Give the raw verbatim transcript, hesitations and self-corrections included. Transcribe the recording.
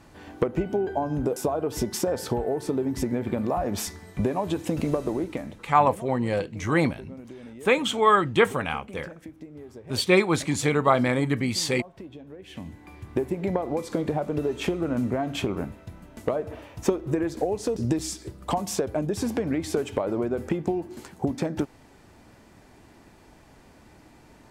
But people on the side of success who are also living significant lives, they're not just thinking about the weekend. California dreaming. Things were different out there. The state was considered by many to be safe. They're thinking about what's going to happen to their children and grandchildren, right? So there is also this concept, and this has been researched, by the way, that people who tend to